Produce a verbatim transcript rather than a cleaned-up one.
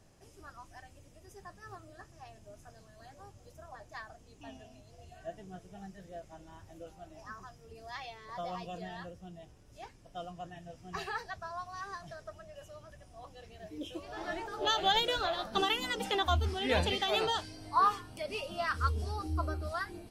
ini cuma off air gitu-gitu sih, tapi alhamdulillah kayak endorsean dan lain-lain tuh justru lancar di pandemi ini. Berarti masukkan lancar ya karena endorsement ya? Eh, alhamdulillah ya, ketolong ada aja. Ketolong karena endorsement ya? Ya? Ketolong karena endorsement ya? Ketolong lah, teman-teman juga semua masih ketolong gara-gara itu. Mbak, boleh dong, kemarin kan habis kena covid, boleh dong ceritanya Mbak? Oh, jadi iya, aku kebetulan